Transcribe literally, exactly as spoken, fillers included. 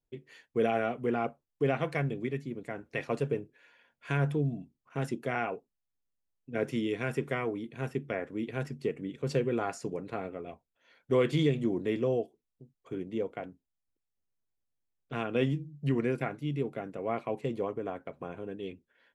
เวลาเวลาเวลาเท่ากันหนึ่งวินาทีเหมือนกันแต่เขาจะเป็นห้าทุ่มห้าสิบเก้านาทีห้าสิบเก้าวิห้าสิบแปดวิห้าสิบเจ็ดวิเขาใช้เวลาสวนทางกับเราโดยที่ยังอยู่ในโลกผืนเดียวกันอ่าในอยู่ในสถานที่เดียวกันแต่ว่าเขาแค่ย้อนเวลากลับมาเท่านั้นเอง